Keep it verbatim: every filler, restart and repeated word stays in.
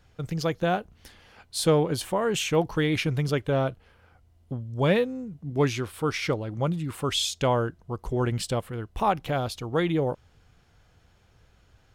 and things like that. So as far as show creation, things like that, when was your first show? Like, when did you first start recording stuff, either podcast or radio? Or